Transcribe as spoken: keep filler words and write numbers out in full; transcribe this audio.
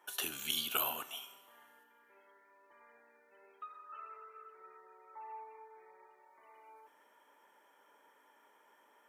ویرانی.